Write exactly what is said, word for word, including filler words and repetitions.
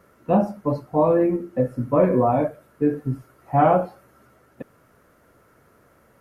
Dusk was falling as the boy arrived with his heart in his hands.